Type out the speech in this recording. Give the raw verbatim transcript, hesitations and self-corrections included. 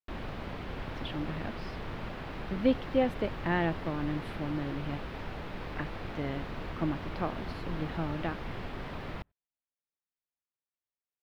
som behövs. Det viktigaste är att barnen får möjlighet att eh, komma till tals och bli hörda.